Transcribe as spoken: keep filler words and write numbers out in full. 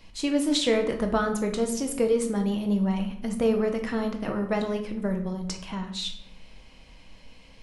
She was assured that the bonds were just as good as money anyway, as they were the kind that were readily convertible into cash.